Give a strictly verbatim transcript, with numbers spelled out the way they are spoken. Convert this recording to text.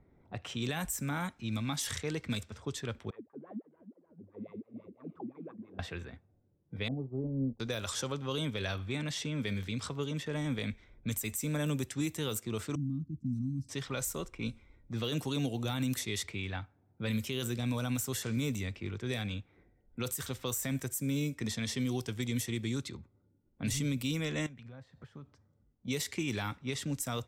הקהילה עצמה היא ממש חלק מההתפתחות של הפרויקט. של זה. והם עוזרים, אתה יודע, לחשוב על דברים ולהביא אנשים, והם מביאים חברים שלהם, והם מצייצים עלינו בטוויטר, אז כאילו אפילו מרקטינג לא צריך לעשות, כי דברים קורים אורגניים כשיש קהילה. ואני מכיר את זה גם מעולם הסושיאל מדיה, כאילו, אתה יודע, אני לא צריך לפרסם את עצמי כדי שאנשים יראו את הוידאוים שלי ביוטיוב. אנשים מגיעים אליהם בגלל שפשוט יש קהילה, יש מוצר